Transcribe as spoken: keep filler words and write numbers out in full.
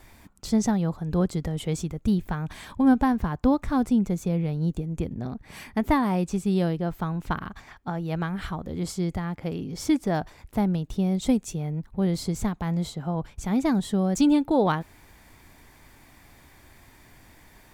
身上有很多值得学习的地方，我没有办法多靠近这些人一点点呢？那再来，其实也有一个方法，呃，也蛮好的，就是大家可以试着在每天睡前或者是下班的时候，想一想说，今天过完